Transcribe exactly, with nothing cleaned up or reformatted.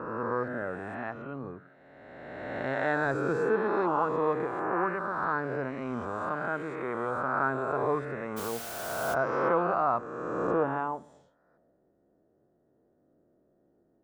And I specifically want to look at four different times that an angel, sometimes it's Gabriel, sometimes it's a host of angels, uh, showed up to announce